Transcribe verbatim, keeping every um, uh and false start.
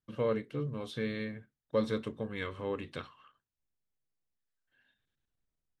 favoritos, no sé cuál sea tu comida favorita.